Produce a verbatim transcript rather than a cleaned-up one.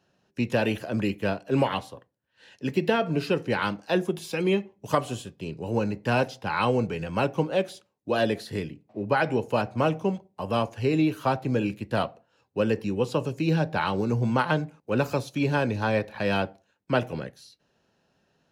في تاريخ أمريكا المعاصر. الكتاب نشر في عام ألف وتسعمائة وخمسة وستين، وهو نتاج تعاون بين مالكوم إكس وأليكس هيلي. وبعد وفاة مالكوم أضاف هيلي خاتمة للكتاب، والتي وصف فيها تعاونهم معا ولخص فيها نهاية حياة مالكوم إكس.